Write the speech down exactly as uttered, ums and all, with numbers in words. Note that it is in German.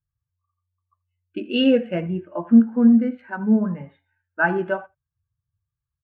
Die Ehe verlief offenkundig harmonisch, war jedoch